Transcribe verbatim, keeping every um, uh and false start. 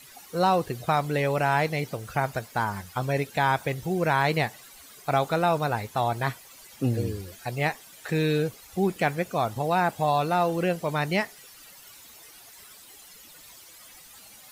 เล่าถึงความเลวร้ายในสงครามต่างๆอเมริกาเป็นผู้ร้ายเนี่ยเราก็เล่ามาหลายตอนนะเอออันเนี้ยคือพูดกันไว้ก่อนเพราะว่าพอเล่าเรื่องประมาณเนี้ย